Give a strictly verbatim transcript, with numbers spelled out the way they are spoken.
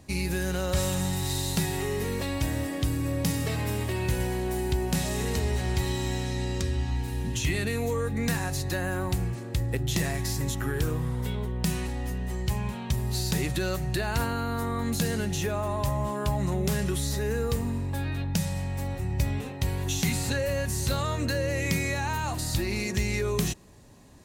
Even us. Jenny worked nights down at Jackson's Grill, saved up dimes in a jar on the windowsill. She said someday I'll see the ocean.